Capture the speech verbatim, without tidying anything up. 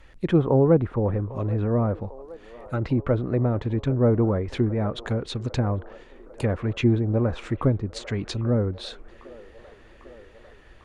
It was all ready for him on his arrival, and he presently mounted it and rode away through the outskirts of the town, carefully choosing the less frequented streets and roads.